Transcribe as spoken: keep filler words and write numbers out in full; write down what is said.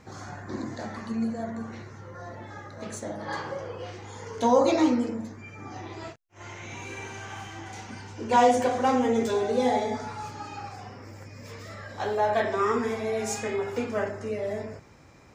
टक गिल्ली कर दी एक साइड तो हो गए ना हिंदी। गाइस कपड़ा मैंने धो लिया है, अल्लाह का नाम है, इस पे मट्टी पड़ती है।